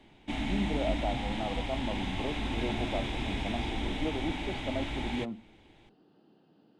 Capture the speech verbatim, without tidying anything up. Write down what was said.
Vindre a casa un arbre tan melindrós era ocupar-se sense massa il·lusió de busques que mai podríem